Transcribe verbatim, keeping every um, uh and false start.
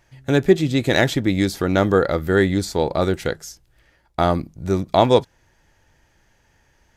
And the P G G can actually be used for a number of very useful other tricks. Um, the envelope